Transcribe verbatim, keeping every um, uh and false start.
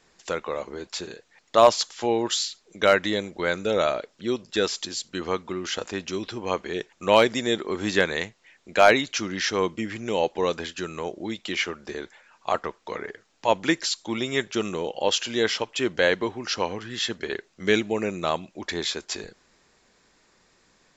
বিস্তার করা হয়েছে। টাস্ক ফোর্স গার্ডিয়ান গোয়েন্দারা ইউথ জাস্টিস বিভাগগুলোর সাথে যৌথভাবে নয় দিনের অভিযানে গাড়ি চুরি সহ বিভিন্ন অপরাধের জন্য ওই কিশোরদের আটক করে। পাবলিক স্কুলিং এর জন্য অস্ট্রেলিয়ার সবচেয়ে ব্যয়বহুল শহর হিসেবে মেলবোর্নের নাম উঠে এসেছে।